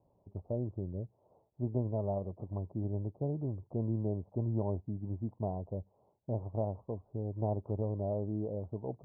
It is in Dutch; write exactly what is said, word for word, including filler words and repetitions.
het fijn vinden. Dus ik denk, nou laten we dat ook maar een keer in de kerk doen. Ik ken die mensen, ik ken die jongens die de muziek maken. En gevraagd of ze na de corona weer ergens op